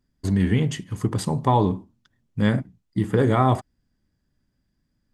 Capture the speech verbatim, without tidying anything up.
dois mil e vinte, eu fui para São Paulo, né? E foi legal,